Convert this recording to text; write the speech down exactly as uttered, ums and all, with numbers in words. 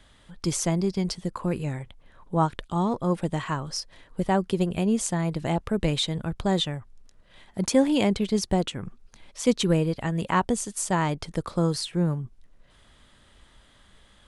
descended into the courtyard, walked all over the house without giving any sign of approbation or pleasure, until he entered his bedroom, situated on the opposite side to the closed room.